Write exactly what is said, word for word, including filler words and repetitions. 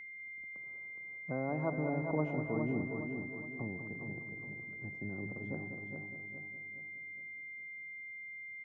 Uh, I have a question for you. Oh, okay. That's enough.